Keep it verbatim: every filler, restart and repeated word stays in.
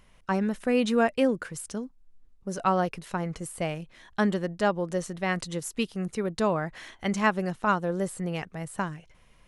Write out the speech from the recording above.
"I am afraid you are ill, Crystal," was all I could find to say, under the double disadvantage of speaking through a door and having a father listening at my side.